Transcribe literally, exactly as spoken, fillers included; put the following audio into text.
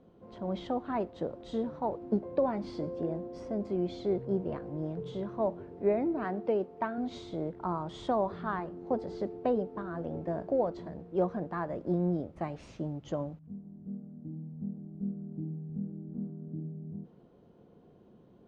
成为受害者之后一段时间，甚至于是一两年之后，仍然对当时啊、呃、受害或者是被霸凌的过程有很大的阴影在心中。